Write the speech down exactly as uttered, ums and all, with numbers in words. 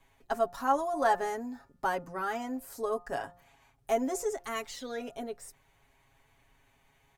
of Apollo eleven by Brian Floca. And this is actually an ex